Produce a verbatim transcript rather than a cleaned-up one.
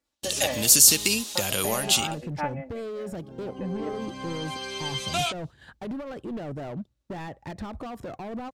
at Mississippi dot org. Like, it really is awesome. So I do want to let you know, though, that at Topgolf, they're all about